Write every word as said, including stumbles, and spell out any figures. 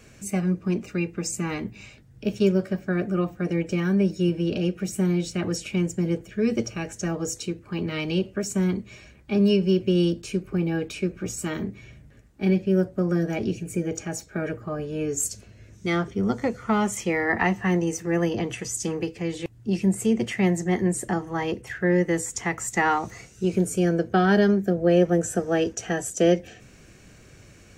seven point three percent. If you look a little further down, the U V A percentage that was transmitted through the textile was two point nine eight percent and U V B two point zero two percent. And if you look below that, you can see the test protocol used. Now, if you look across here, I find these really interesting because you, you can see the transmittance of light through this textile. You can see on the bottom the wavelengths of light tested.